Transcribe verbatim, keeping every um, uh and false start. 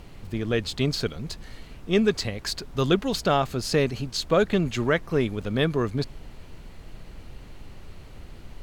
the alleged incident. In the text, the Liberal staffer said he'd spoken directly with a member of Mister